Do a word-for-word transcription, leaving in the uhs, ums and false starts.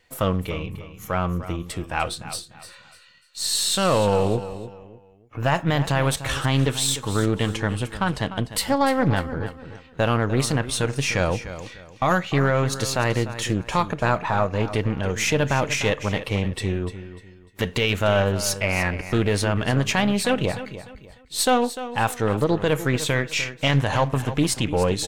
phone game from the two thousands. So that meant I was kind of screwed in terms of content until I remembered that on a recent episode of the show, our heroes decided to talk about how they didn't know shit about shit when it came to the Devas and Buddhism and the Chinese zodiac. So, after a little bit of research and the help of the Beastie Boys,